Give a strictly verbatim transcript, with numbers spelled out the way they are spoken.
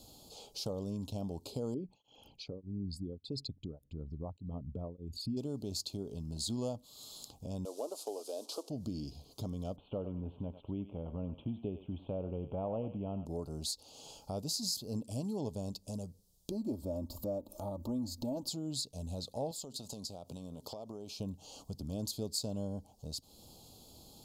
Charlene Campbell-Carey. Charlene is the artistic director of the Rocky Mountain Ballet Theater based here in Missoula. And a wonderful event, Triple B, coming up starting this next week, uh, running Tuesday through Saturday, Ballet Beyond Borders. Uh, this is an annual event and a big event that uh, brings dancers and has all sorts of things happening in a collaboration with the Mansfield Center. This